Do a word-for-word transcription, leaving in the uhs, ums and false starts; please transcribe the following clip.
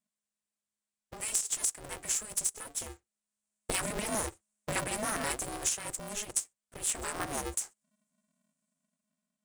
Да и сейчас, когда пишу эти строки, я влюблена. Влюблена, но это не мешает мне жить. Ключевой момент.